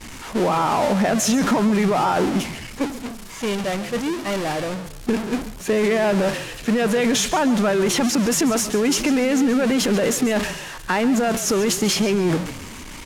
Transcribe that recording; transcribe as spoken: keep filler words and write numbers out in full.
Wow, herzlich willkommen, lieber Ali. Vielen Dank für die Einladung. Sehr gerne. Ich bin ja sehr gespannt, weil ich habe so ein bisschen was durchgelesen über dich und da ist mir ein Satz so richtig hängen